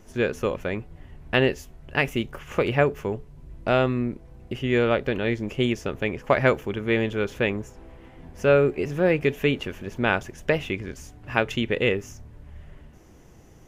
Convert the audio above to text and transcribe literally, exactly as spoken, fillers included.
that sort of thing, and it's actually pretty helpful. Um, if you like don't know using keys or something, it's quite helpful to rearrange those things. So it's a very good feature for this mouse, especially because it's how cheap it is.